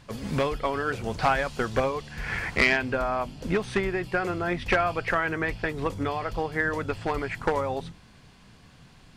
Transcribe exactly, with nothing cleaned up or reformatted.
Boat owners will tie up their boat, and uh, you'll see they've done a nice job of trying to make things look nautical here with the Flemish coils.